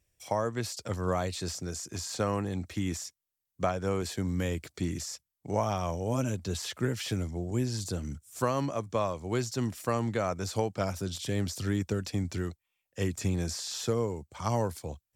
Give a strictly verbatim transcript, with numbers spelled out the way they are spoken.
harvest of righteousness is sown in peace by those who make peace. Wow, what a description of wisdom from above, wisdom from God. This whole passage, James three, thirteen through eighteen, is so powerful.